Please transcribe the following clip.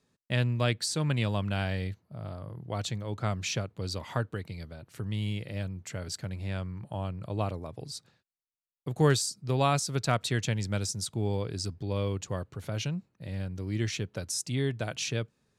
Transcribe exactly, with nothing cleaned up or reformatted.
And like so many alumni, uh, watching OCOM shut was a heartbreaking event for me and Travis Cunningham on a lot of levels. Of course, the loss of a top-tier Chinese medicine school is a blow to our profession and the leadership that steered that ship